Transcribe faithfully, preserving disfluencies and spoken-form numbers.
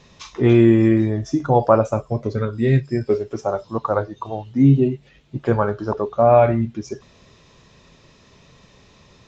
eh, sí, como para estar como todos en ambiente, y después empezar a colocar así como un D J y que el man empiece a tocar y empiece